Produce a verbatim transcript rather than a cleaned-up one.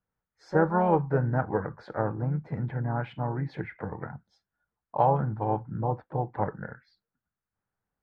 Several of the networks are linked to international research programs; all involve multiple partners.